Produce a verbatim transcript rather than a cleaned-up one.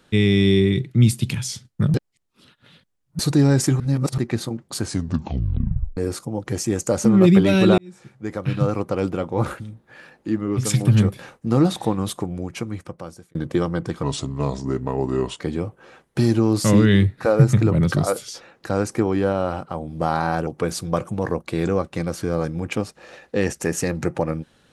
eh, místicas, ¿no? Eso te iba a decir, de que son, se siente como... Es como que si estás en una película Medievales. de camino a derrotar al dragón y me gustan mucho. Exactamente. No los conozco mucho, mis papás definitivamente conocen más de Mago de Oz que yo, pero sí, Uy, cada vez que lo, buenos cada, gustos. cada vez que voy a, a un bar o pues un bar como rockero, aquí en la ciudad hay muchos, este, siempre ponen